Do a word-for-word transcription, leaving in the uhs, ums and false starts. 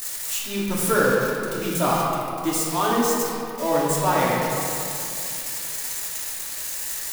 do you prefer to be thought dishonest or inspired?